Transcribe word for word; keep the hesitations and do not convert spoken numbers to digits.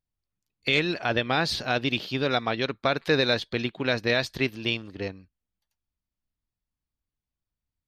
Él además ha dirigido la mayor parte de las películas de Astrid Lindgren.